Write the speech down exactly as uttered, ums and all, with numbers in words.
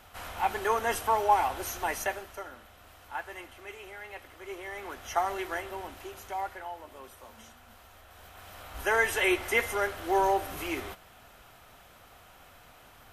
I've been doing this for a while. This is my seventh term. I've been in committee hearing after committee hearing with Charlie Rangel and Pete Stark and all of those folks. There is a different world view.